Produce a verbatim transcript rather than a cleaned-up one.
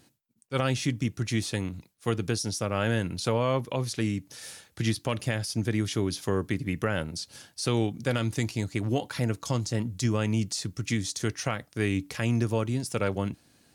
that I should be producing for the business that I'm in. So I obviously produce podcasts and video shows for B two B brands. So then I'm thinking, okay, what kind of content do I need to produce to attract the kind of audience that I want